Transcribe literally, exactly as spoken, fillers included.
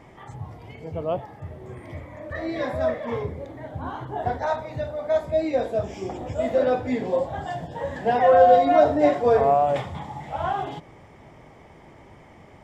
Jaka daš? Ja sam tu. Za kafe i za prokaska i ja sam tu. Ide na pivo. Ne mora da ima nekoj.